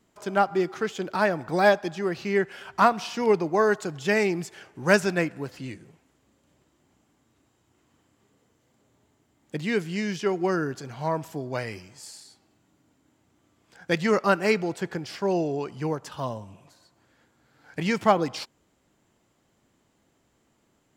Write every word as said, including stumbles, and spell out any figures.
to not be a Christian, I am glad that you are here. I'm sure the words of James resonate with you. That you have used your words in harmful ways. That you are unable to control your tongues. And you've probably tried